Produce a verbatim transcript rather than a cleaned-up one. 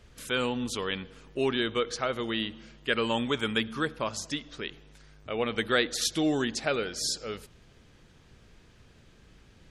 films or in audiobooks, however we get along with them, they grip us deeply. Uh, one of the great storytellers of